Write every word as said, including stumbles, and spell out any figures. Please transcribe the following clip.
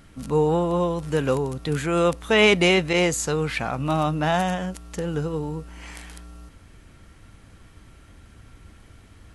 Bord de l'eau, toujours près des vaisseaux, charmant matelot.